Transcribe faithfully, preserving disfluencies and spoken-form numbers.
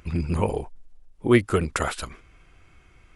No, we couldn't trust him.